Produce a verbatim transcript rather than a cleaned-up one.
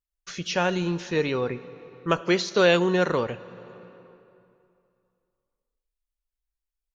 ufficiali inferiori, ma questo è un errore.